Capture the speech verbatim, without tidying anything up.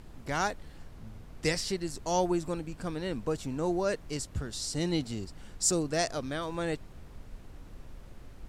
got, that shit is always going to be coming in. But you know what? It's percentages. So that amount of money